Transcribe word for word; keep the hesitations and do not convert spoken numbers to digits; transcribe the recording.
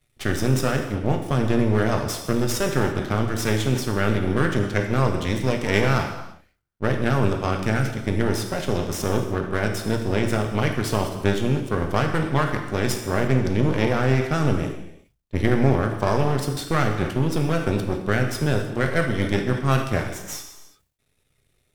Features insight you won't find anywhere else from the center of the conversation surrounding emerging technologies like A I. Right now in the podcast, you can hear a special episode where Brad Smith lays out Microsoft's vision for a vibrant marketplace driving the new A I economy. To hear more, follow or subscribe to Tools and Weapons with Brad Smith wherever you get your podcasts.